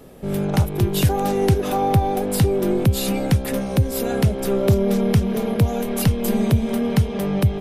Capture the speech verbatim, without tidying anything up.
I've been trying hard to reach you, 'cause I don't